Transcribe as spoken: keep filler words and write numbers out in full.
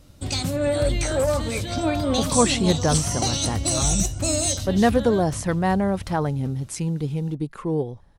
Of course she had done so at that time, but nevertheless her manner of telling him had seemed to him to be cruel,